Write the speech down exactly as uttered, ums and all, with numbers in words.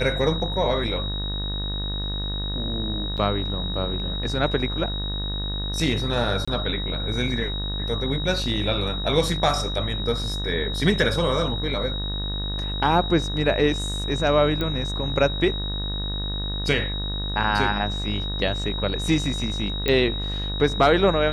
Me recuerda un poco a Babylon. Uh, Babylon, Babylon. ¿Es una película? Sí, es una, es una película. Es del director de Whiplash y La La Land. Algo sí pasa también. Entonces, este, sí me interesó, la verdad, a lo mejor y la veo. Ah, pues mira, es esa Babylon es con Brad Pitt. Sí. Ah, sí, sí, ya sé cuál es. Sí, sí, sí, sí. Eh, pues Babylon obviamente